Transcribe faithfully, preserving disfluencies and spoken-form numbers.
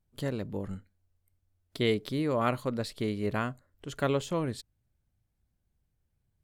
Κέλεμπορν. Και εκεί ο άρχοντας και η γυρά τους καλωσόρισαν.